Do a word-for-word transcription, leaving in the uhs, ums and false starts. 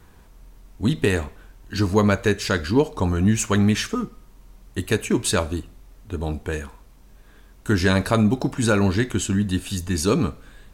Oui, père, je vois ma tête chaque jour quand Menu soigne mes cheveux. Et qu'as-tu observé ? Demande père. Que j'ai un crâne beaucoup plus allongé que celui des fils des hommes,